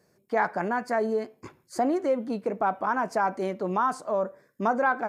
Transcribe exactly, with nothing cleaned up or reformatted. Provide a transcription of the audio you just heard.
क्या करना चाहिए? शनिदेव की कृपा पाना चाहते हैं तो मांस और मदिरा का